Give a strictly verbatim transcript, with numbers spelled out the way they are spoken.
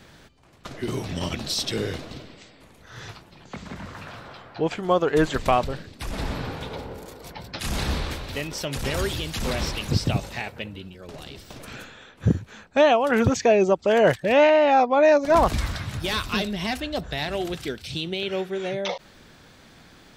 You monster. What if your mother is your father? Then some very interesting stuff happened in your life. Hey, I wonder who this guy is up there. Hey, buddy, how's it going? Yeah, I'm having a battle with your teammate over there.